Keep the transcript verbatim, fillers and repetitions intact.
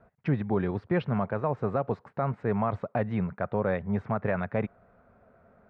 Чуть более успешным оказался запуск станции Марс один, которая, несмотря на корректировку